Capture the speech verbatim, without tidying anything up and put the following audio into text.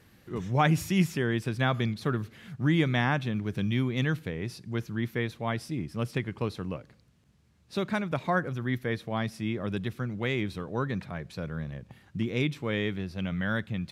Y C series has now been sort of reimagined with a new interface with Reface Y C. So let's take a closer look. So kind of the heart of the Reface Y C are the different waves or organ types that are in it. The H wave is an American